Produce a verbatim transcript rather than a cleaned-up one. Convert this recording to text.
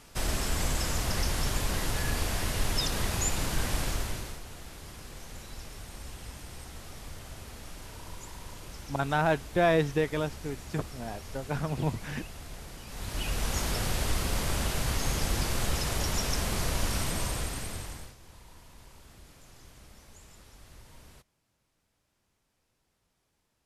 Mana ada S D kelas tujuh, ngaco kamu.